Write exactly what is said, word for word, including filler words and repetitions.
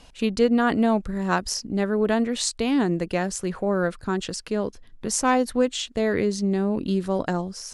She did not know, perhaps, never would understand the ghastly horror of conscious guilt, besides which there is no evil else.